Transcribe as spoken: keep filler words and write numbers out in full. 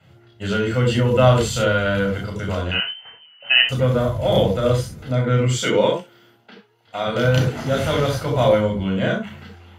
jeżeli chodzi o dalsze wykopywanie. Co prawda, o, teraz nagle ruszyło, ale ja cały raz kopałem ogólnie.